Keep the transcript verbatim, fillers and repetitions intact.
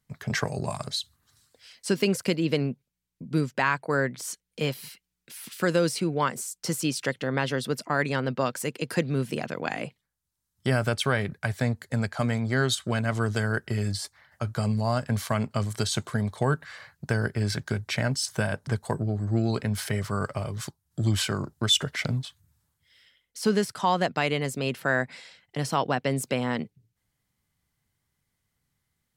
control laws. So things could even move backwards if, for those who want to see stricter measures, what's already on the books, it, it could move the other way. Yeah, that's right. I think in the coming years, whenever there is a gun law in front of the Supreme Court, there is a good chance that the court will rule in favor of looser restrictions. So this call that Biden has made for an assault weapons ban,